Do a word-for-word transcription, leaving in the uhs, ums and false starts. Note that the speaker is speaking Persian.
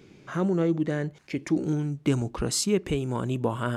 همونایی بودن که تو اون دموکراسی پیمانی با هم